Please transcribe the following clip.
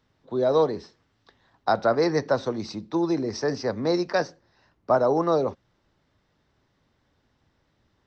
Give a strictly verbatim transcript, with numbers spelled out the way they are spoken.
cuidadores a través de esta solicitud y licencias médicas para uno de los